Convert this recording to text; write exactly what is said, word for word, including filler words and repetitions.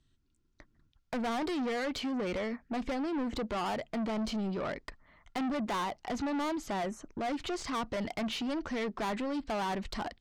Around a year or two later, my family moved abroad and then to New York. And with that, as my mom says, life just happened and she and Claire gradually fell out of touch.